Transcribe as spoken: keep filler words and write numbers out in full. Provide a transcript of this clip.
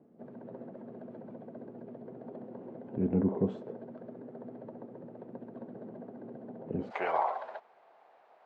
Jednoduchost je skvělá.